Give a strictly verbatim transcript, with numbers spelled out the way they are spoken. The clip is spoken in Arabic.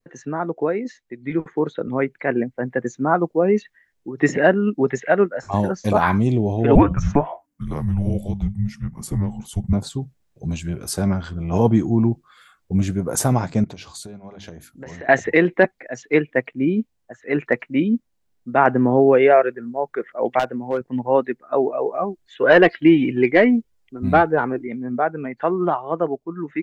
تسمع له كويس، تدي له فرصة ان هو يتكلم، فانت تسمع له كويس وتسأل وتسأله الأسئلة أو الصح العميل في وهو الوقت غاضب. الصح. العميل وهو غاضب مش بيبقى سامع غير صوت نفسه، ومش بيبقى سامع غير اللي هو بيقوله، ومش بيبقى سامعك انت شخصيا ولا شايفك بس ولا أسئلتك أسئلتك ليه أسئلتك ليه بعد ما هو يعرض الموقف، أو بعد ما هو يكون غاضب، أو أو أو سؤالك ليه اللي جاي من مم. بعد عمل من بعد ما يطلع غضبه كله فيك